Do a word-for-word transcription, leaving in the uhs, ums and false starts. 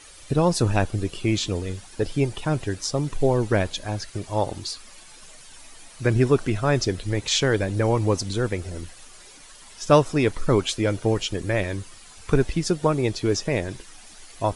It also happened occasionally that he encountered some poor wretch asking alms. Then he looked behind him to make sure that no one was observing him, stealthily approached the unfortunate man, put a piece of money into his hand,